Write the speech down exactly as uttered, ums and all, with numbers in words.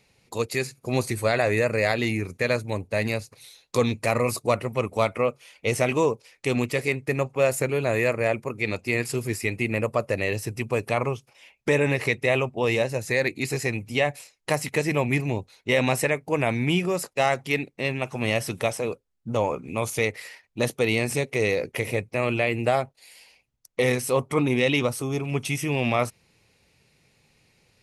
coches como si fuera la vida real e irte a las montañas con carros cuatro por cuatro es algo que mucha gente no puede hacerlo en la vida real porque no tiene el suficiente dinero para tener ese tipo de carros, pero en el G T A lo podías hacer y se sentía casi casi lo mismo y además era con amigos, cada quien en la comunidad de su casa. No, no sé, la experiencia que, que G T A Online da es otro nivel y va a subir muchísimo más.